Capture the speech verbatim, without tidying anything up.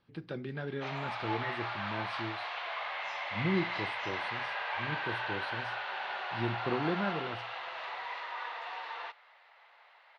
También abrieron unas cadenas de gimnasios muy costosas, muy costosas, y el problema de las